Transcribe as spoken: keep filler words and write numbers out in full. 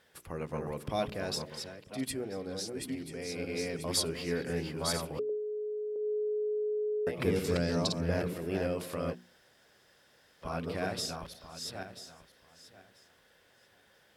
Part of our world podcast. Due to an illness that you may also hear in my voice. Good friend Matt Molino from podcast.